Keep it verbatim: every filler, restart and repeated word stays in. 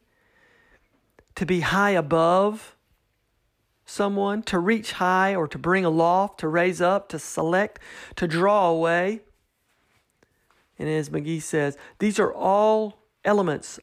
to be high above someone, to reach high or to bring aloft, to raise up, to select, to draw away. And as McGee says, these are all elements